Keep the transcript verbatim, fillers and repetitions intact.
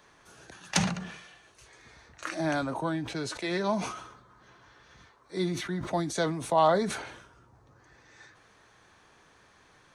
And according to the scale, eighty-three point seven five.